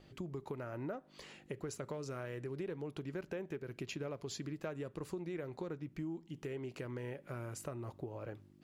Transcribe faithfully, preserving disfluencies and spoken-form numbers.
YouTube con Anna, e questa cosa è, devo dire, molto divertente perché ci dà la possibilità di approfondire ancora di più i temi che a me uh, stanno a cuore.